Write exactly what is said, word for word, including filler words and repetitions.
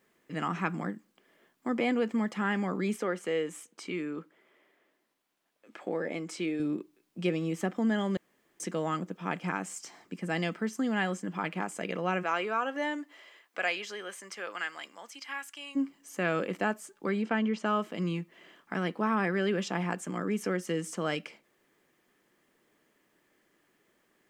then I'll have more more bandwidth, more time, more resources to pour into giving you supplemental to go along with the podcast, because I know personally when I listen to podcasts, I get a lot of value out of them, but I usually listen to it when I'm like multitasking. So if that's where you find yourself and you are like, wow, I really wish I had some more resources to like